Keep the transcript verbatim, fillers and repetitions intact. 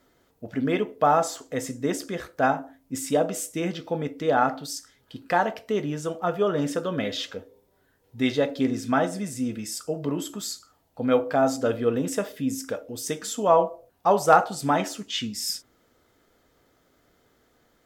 O primeiro passo é se despertar e se abster de cometer atos que caracterizam a violência doméstica, desde aqueles mais visíveis ou bruscos, como é o caso da violência física ou sexual, aos atos mais sutis.